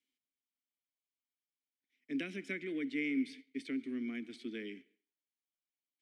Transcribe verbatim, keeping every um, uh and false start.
And that's exactly what James is trying to remind us today.